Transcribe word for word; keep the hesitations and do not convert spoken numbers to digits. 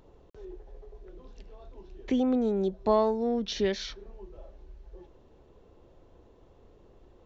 ты мне не получишь